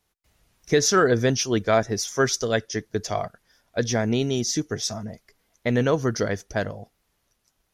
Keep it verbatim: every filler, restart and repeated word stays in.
Kisser eventually got his first electric guitar, a Giannini Supersonic, and an overdrive pedal.